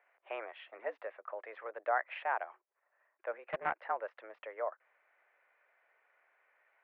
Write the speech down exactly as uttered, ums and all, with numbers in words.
Hamish, in his difficulties, were the dark shadow, though he could not tell this to Mister York.